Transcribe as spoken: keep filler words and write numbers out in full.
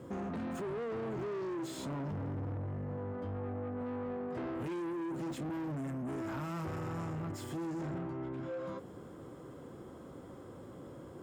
for this song. We woke each morning with hearts filled